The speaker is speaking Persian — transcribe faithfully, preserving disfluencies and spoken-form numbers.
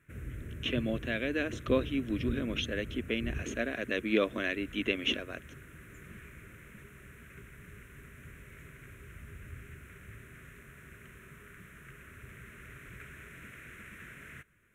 که معتقد است گاهی وجوه مشترکی بین اثر ادبی یا هنری دیده می شود.